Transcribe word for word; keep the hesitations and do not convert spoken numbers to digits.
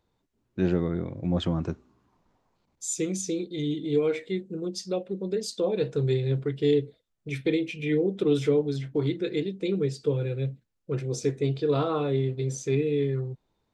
Você jogou o Most Wanted? Sim, sim, e, e eu acho que muito se dá por conta da história também, né? Porque, diferente de outros jogos de corrida, ele tem uma história, né? Onde você tem que ir lá e vencer